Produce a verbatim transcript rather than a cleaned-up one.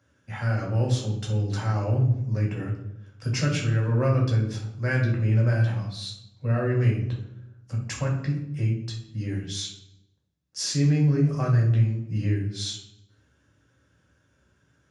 I have also told how, later, the treachery of a relative landed me in a madhouse, where I remained for twenty-eight years. Seemingly unending years.